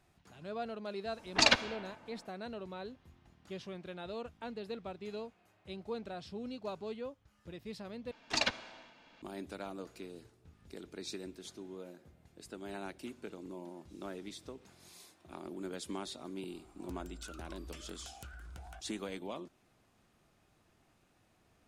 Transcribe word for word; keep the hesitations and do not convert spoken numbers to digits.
La nueva normalidad en Barcelona es tan anormal que su entrenador, antes del partido, encuentra su único apoyo precisamente. Me he enterado que, que el presidente estuvo esta mañana aquí, pero no, no he visto. Uh, una vez más, a mí no me han dicho nada, entonces sigo igual.